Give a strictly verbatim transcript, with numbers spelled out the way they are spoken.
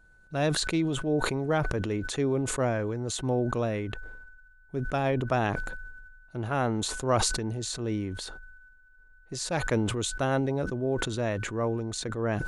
Nevsky was walking rapidly to and fro in the small glade, with bowed back and hands thrust in his sleeves. His seconds were standing at the water's edge rolling cigarettes.